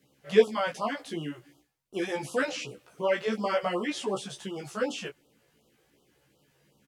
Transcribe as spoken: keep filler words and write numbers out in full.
give my time to in friendship, who I give my, my resources to in friendship.